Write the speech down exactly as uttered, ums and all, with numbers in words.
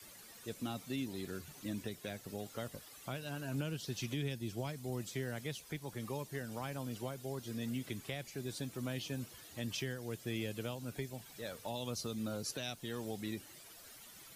if not the leader, in take back of old carpet. I, I've noticed that you do have these whiteboards here. I guess people can go up here and write on these whiteboards, and then you can capture this information and share it with the uh, development people? Yeah, all of us on the staff here will be